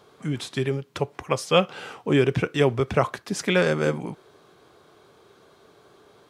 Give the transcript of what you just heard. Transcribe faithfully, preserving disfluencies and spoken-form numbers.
utstyr i toppklasse og gjøre, jobbe praktisk, eller